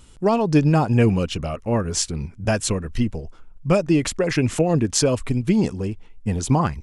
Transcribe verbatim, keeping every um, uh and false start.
Ronald did not know much about artists and that sort of people, but the expression formed itself conveniently in his mind.